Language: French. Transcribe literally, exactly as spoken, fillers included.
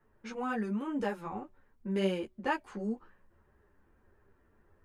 joint le monde d'avant, mais d'un coup,